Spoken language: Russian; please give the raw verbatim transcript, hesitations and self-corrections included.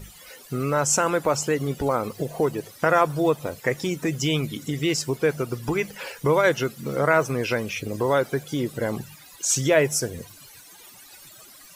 На самый последний план уходит работа, какие-то деньги и весь вот этот быт. Бывают же разные женщины, бывают такие прям с яйцами.